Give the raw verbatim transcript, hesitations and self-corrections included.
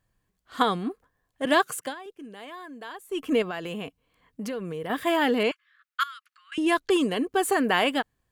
ہم رقص کا ایک نیا انداز سیکھنے والے ہیں جو میرا خیال ہے آپ کو یقیناً پسند آئے گا۔